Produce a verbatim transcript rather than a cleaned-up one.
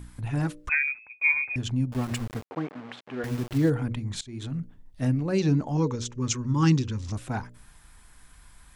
have his New Brunswick acquaintance during the deer hunting season, and late in August was reminded of the fact.